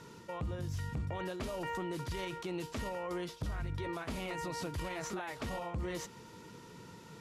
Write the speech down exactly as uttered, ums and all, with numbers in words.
On the low from the Jake and the Taurus, trying to get my hands on some grants like Horace.